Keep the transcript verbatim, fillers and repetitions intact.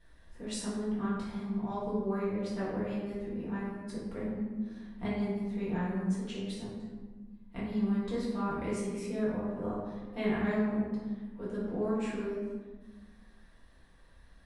There summoned unto him all the warriors that were in the three islands of Britain, and in the three islands adjacent. And he went as far as Aesir Orville in Ireland with the boar Truith,